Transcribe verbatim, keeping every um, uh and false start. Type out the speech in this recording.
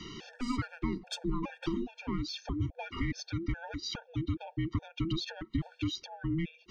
I apologize for what I wasted there. I certainly did not mean for that to distract you. I just threw me.